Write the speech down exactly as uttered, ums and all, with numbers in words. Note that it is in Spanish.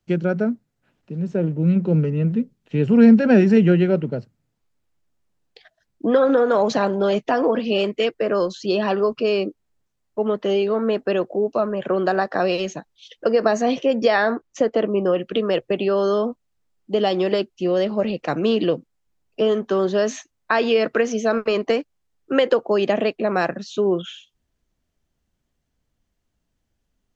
¿Qué trata? ¿Tienes algún inconveniente? Si es urgente, me dice y yo llego a tu casa. No, no, no, o sea, no es tan urgente, pero sí es algo que, como te digo, me preocupa, me ronda la cabeza. Lo que pasa es que ya se terminó el primer periodo del año lectivo de Jorge Camilo. Entonces, ayer precisamente me tocó ir a reclamar sus,